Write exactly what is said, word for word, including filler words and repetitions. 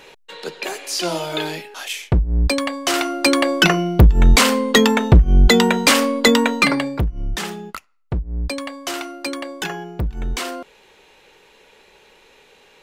but that's alright. Hush.